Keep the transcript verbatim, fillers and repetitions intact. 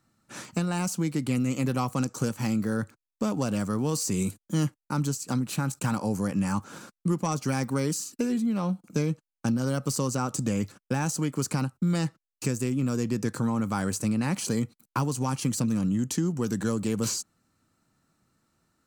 And last week, again, they ended off on a cliffhanger. But whatever, we'll see. Eh, I'm just, I'm trying to kind of over it now. RuPaul's Drag Race, they, you know, they another episode's out today. Last week was kind of meh because they, you know, they did their coronavirus thing. And actually, I was watching something on YouTube where the girl gave us